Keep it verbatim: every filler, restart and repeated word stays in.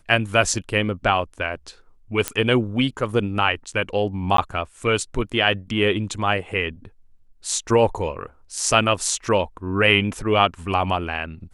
And thus it came about that, within a week of the night that old Maka first put the idea into my head, Strokor, son of Strok, reigned throughout Vlamaland.